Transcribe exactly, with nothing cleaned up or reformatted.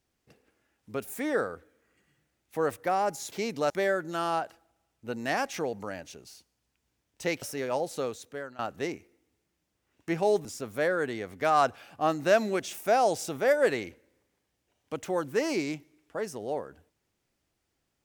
But fear, for if God spared not the natural branches, take thee also spare not thee. Behold the severity of God on them which fell, severity. But toward thee, praise the Lord,